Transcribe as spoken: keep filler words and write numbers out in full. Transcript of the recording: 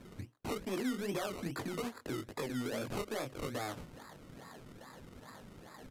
Ty různý další příběžky, který je poprvé třeba